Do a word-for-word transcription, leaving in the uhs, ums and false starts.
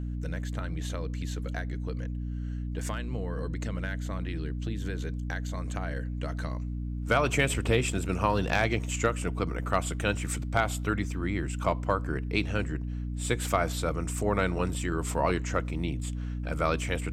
the next time you sell a piece of ag equipment. To find more or become an Axon dealer, please visit axon tire dot com. Valley Transportation has been hauling ag and construction equipment across the country for the past thirty-three years. Call Parker at eight hundred, six five seven, four nine one zero for all your trucking needs. At Valley Transportation